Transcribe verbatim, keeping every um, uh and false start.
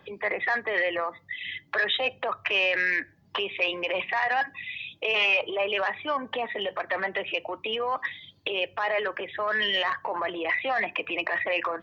interesante de los proyectos que, que se ingresaron, eh, la elevación que hace el Departamento Ejecutivo eh, para lo que son las convalidaciones que tiene que hacer el Consejo